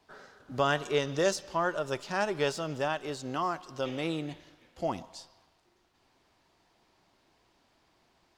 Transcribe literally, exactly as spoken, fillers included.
But in this part of the Catechism, that is not the main point.